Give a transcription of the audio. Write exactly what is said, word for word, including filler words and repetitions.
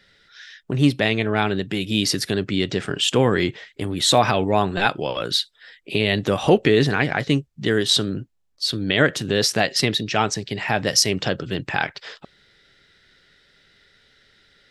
When he's banging around in the Big East, it's going to be a different story. And we saw how wrong that was. And the hope is, and I, I think there is some some merit to this, that Samson Johnson can have that same type of impact.